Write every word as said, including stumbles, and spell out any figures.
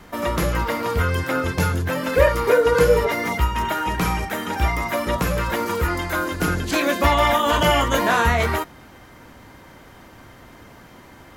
She was born on the night